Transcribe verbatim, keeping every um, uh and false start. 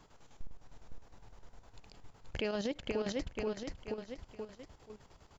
приложить приложить приложить приложить приложить